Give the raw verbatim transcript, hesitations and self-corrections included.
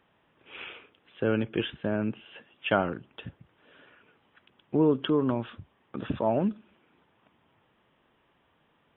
seventy percent charged. We'll turn off the phone.